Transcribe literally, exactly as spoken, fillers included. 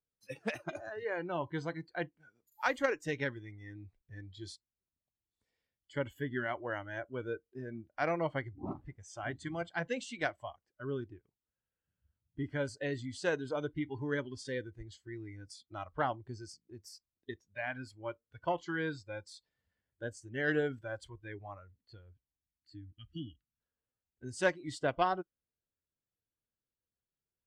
uh, yeah, no, because like I, I, I try to take everything in and just try to figure out where I'm at with it. And I don't know if I can pick a side too much. I think she got fucked. I really do. Because as you said, there's other people who are able to say other things freely, and it's not a problem because it's it's it's that is what the culture is. That's that's the narrative. That's what they wanted to to. Mm-hmm. And the second you step out of